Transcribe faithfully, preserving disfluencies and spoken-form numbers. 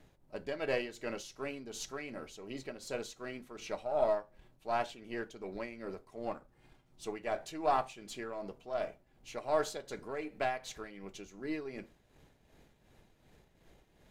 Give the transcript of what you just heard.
Ademide is going to screen the screener. So he's going to set a screen for Shahar, flashing here to the wing or the corner. So we got two options here on the play. Shahar sets a great back screen, which is really